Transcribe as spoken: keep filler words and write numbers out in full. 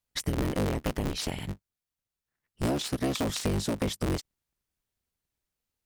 Stemmen ylläpitämiseen. Jos resurssien supistumis